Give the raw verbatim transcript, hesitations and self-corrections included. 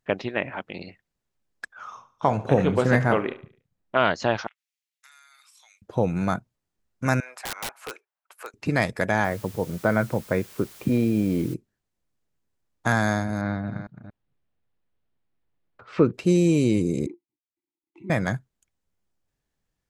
กันที่ไหนครับอย่างนี้ของผมนั่นคือบริใช่ไหมครับษัทเกาหลีอ่าใช่ครับผมอ่ะมันสามารถฝึกฝึกที่ไหนก็ได้ของผมตอนนั้นผมไปฝึกที่อ่าฝึกที่ที่ไหนนะ